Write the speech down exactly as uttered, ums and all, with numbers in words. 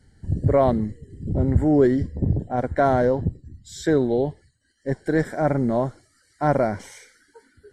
bron yn fwy ar gael, sylw, edrych arno, arall.